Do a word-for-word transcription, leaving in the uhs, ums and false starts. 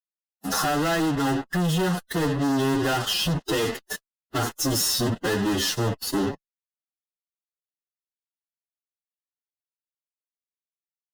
travaille dans plusieurs cabinets d'architectes, participe à des chantiers.